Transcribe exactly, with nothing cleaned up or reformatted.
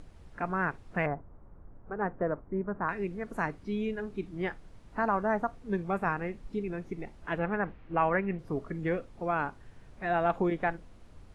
ก็มากแต่มันอาจจะแบบมีภาษาอื่นเช่นภาษาจีนอังกฤษเนี่ยถ้าเราได้สักหนึ่งภาษาในจีนหรืออังกฤษเนี่ยอาจจะทำให้เราได้เงินสูงขึ้นเยอะเพราะว่าเวลาเราคุยกัน